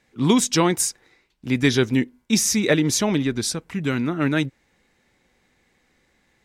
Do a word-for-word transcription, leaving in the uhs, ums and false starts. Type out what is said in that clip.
Loose Joints, il est déjà venu ici à l'émission, mais il y a de ça plus d'un an, un an et